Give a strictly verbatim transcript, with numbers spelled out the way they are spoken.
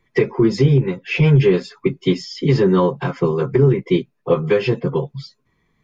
The cuisine changes with the seasonal availability of vegetables.